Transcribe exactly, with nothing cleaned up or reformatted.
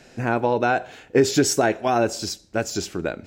have all that. It's just like, wow, that's just, that's just for them.